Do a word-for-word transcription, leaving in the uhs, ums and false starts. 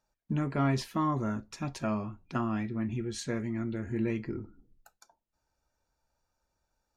Nogai's father, Tatar, died when he was serving under Hulegu.